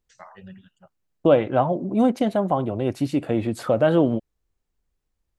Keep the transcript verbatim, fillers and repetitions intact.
吧？那个理论上。对，然后因为健身房有那个机器可以去测，但是我